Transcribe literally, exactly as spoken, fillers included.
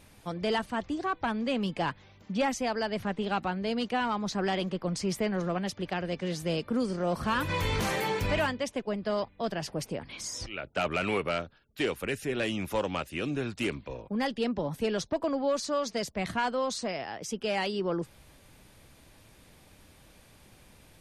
de la fatiga pandémica. Ya se habla de fatiga pandémica, vamos a hablar en qué consiste, nos lo van a explicar desde Cruz Roja. Pero antes te cuento otras cuestiones. La tabla nueva te ofrece la información del tiempo. Un al tiempo, cielos poco nubosos, despejados, eh, sí que hay evolución.